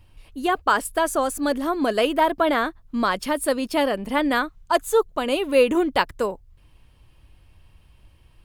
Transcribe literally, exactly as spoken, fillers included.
या पास्ता सॉसमधला मलईदारपणा माझ्या चवीच्या रंध्रांना अचूकपणे वेढून टाकतो.